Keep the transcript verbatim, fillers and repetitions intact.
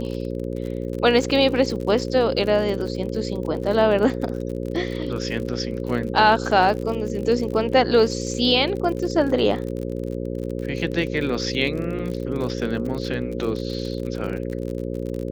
Bueno, es que mi presupuesto era de doscientos cincuenta, la verdad. doscientos cincuenta. Ajá, con doscientos cincuenta. ¿Los cien cuánto saldría? Fíjate que los cien los tenemos en dos... A ver.